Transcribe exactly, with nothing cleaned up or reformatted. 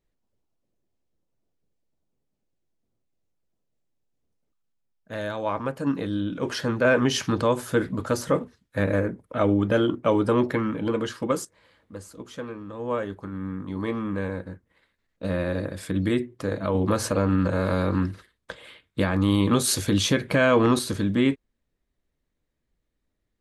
آه، هو عامة الاوبشن ده مش متوفر بكثرة. آه، او ده او ده ممكن اللي انا بشوفه بس. بس اوبشن ان هو يكون يومين آه، آه، في البيت، او مثلا آم، يعني نص في الشركة ونص في البيت.